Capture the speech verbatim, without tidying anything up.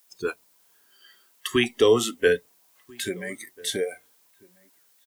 to tweak those a bit to make it to